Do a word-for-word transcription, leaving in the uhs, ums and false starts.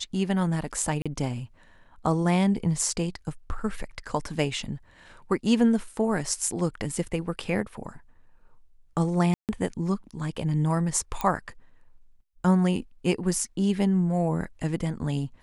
even on that excited day, a land in a state of perfect cultivation, where even the forests looked as if they were cared for. A land that looked like an enormous park, only it was even more evidently